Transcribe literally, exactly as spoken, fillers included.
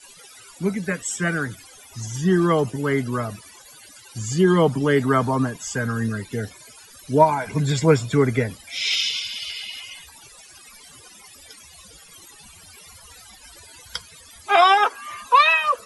Look at that centering. Zero blade rub. Zero blade rub on that centering right there. Why? We'll just listen to it again.